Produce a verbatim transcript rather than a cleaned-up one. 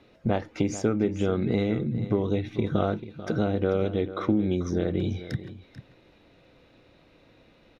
وقتی صبح جمعه با رفیقات قراره کو میذاری؟